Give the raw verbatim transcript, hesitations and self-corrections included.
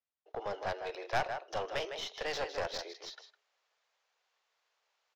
comandant militar d'almenys tres exèrcits.